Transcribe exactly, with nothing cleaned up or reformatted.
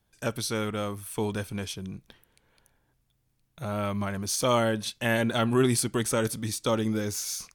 episode of Full Definition. Uh, my name is Sarge, and I'm really super excited to be starting this